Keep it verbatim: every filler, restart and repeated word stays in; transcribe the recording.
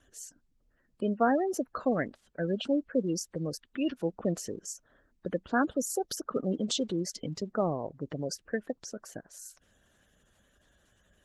The environs of Corinth originally produced the most beautiful quinces, but the plant was subsequently introduced into Gaul with the most perfect success.